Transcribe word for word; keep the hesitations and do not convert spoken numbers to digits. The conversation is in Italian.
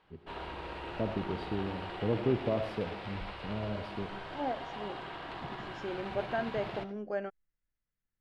Capito, sì, però poi passa. Eh, sì. Eh sì, sì, sì, l'importante è comunque non